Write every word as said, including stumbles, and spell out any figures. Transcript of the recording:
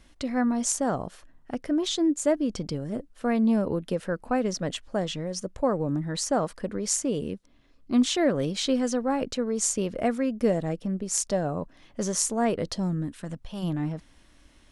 to her myself. I commissioned Zebby to do it, for I knew it would give her quite as much pleasure as the poor woman herself could receive, and surely she has a right to receive every good I can bestow as a slight atonement for the pain I have.